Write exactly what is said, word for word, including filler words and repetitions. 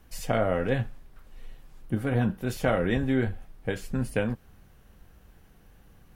Sele. Du får hente sele inn, du, hestens den.